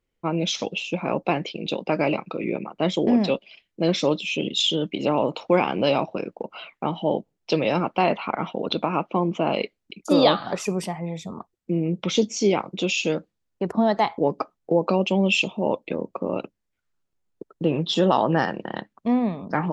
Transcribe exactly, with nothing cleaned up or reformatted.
啊，那手续还要办挺久，大概两个月嘛。但是我嗯就那个时候就是是比较突然的要回国，然后就没办法带他，然后我就把他放在一个寄养了是不是还是什么？嗯，不是寄养，就是给朋友带？我高我高中的时候有个邻居老奶奶，嗯